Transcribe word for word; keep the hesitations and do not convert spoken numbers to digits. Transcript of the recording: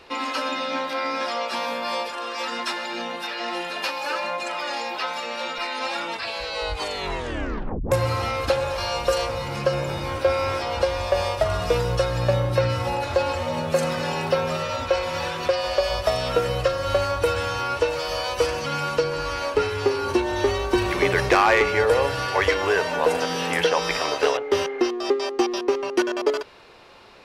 Die a hero, or you live long enough to see yourself become the villain.